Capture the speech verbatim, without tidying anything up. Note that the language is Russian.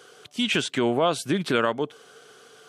Фактически у вас двигатель работает